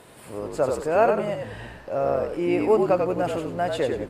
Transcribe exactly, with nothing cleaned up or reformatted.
в царской армии, и он как бы наш начальник.